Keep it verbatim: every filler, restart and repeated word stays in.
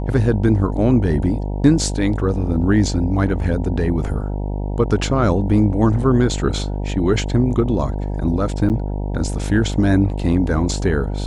If it had been her own baby, instinct rather than reason might have had the day with her. But the child being born of her mistress, she wished him good luck and left him as the fierce men came downstairs.